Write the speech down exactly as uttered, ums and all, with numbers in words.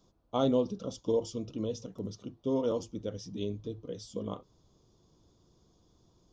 Ha inoltre trascorso un trimestre come scrittore ospite residente presso la